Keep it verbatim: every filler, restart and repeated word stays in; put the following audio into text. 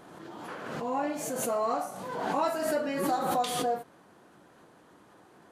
oyster sauce. Oyster sauce means soft foster.